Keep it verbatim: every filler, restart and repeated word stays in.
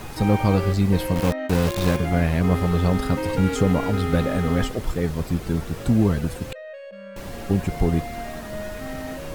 dan ook hadden gezien is van dat uh, ze zeiden van Herman van der Zand gaat toch niet zomaar anders bij de N O S opgeven wat hij de, de Tour, het rondje politiek